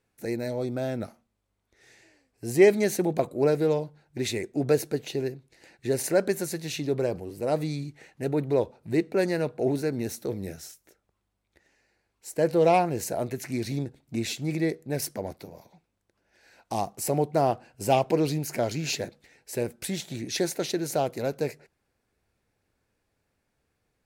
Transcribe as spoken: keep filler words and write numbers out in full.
stejného jména. Zjevně se mu pak ulevilo, když jej ubezpečili, že slepice se těší dobrému zdraví, neboť bylo vypleněno pouze město měst. Z této rány se antický Řím již nikdy nevzpamatoval. A samotná západořímská říše se v příštích šedesáti šesti letech